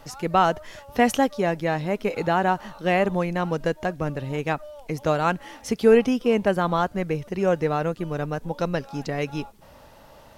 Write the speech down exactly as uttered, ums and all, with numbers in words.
इसके बाद फैसला किया गया है कि इदारा गैर मुअय्यना मुद्दत तक बंद रहेगा। इस दौरान सिक्योरिटी के इंतजामात में बेहतरी और दीवारों की मुरम्मत मुकम्मल की जाएगी।